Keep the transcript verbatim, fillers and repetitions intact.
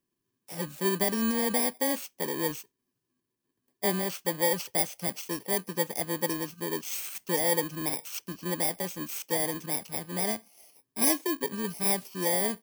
Everybody knew about this, but it was almost the worst best kept secret because everybody was really scared into Matt speaking about this and scared into Matt talking about it. I think that you have here